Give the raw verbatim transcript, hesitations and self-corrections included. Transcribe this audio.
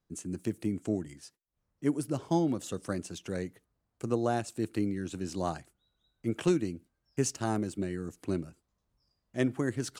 in the fifteen forties. It was the home of Sir Francis Drake for the last fifteen years of his life, including his time as mayor of Plymouth, and where his